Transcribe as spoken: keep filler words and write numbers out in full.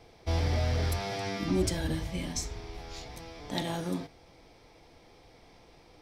Muchas gracias, tarado.